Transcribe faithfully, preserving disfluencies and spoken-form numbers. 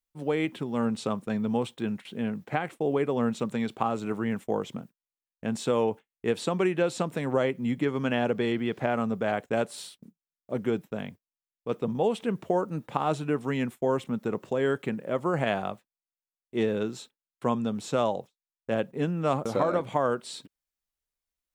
way to learn something, the most in, impactful way to learn something is positive reinforcement. And so if somebody does something right and you give them an attababy, a pat on the back, that's a good thing. But the most important positive reinforcement that a player can ever have is from themselves. That in the heart of hearts,